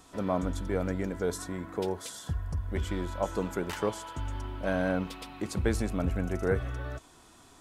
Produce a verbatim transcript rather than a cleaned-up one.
At the moment to be on a university course, which is I've done through the Trust. Um, it's a business management degree.